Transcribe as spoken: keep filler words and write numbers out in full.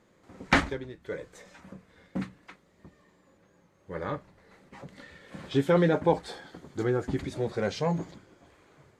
cabinet de toilette. Voilà. J'ai fermé la porte de manière à ce qu'il puisse montrer la chambre.